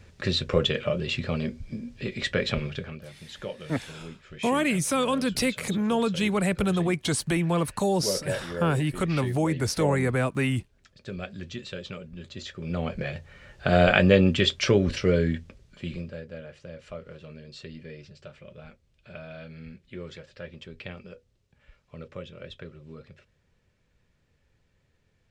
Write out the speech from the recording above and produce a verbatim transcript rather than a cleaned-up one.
Because it's a project like this, you can't expect someone to come down from Scotland for a week for a shoot. Alrighty, so on to technology. What happened in the week just been? Well, of course, uh, you couldn't avoid the story about the... To make legit, so it's not a logistical nightmare. Uh, and then just trawl through, if you can, they, they have, they have photos on there and C Vs and stuff like that. Um, you also have to take into account that on a project like this, people are working for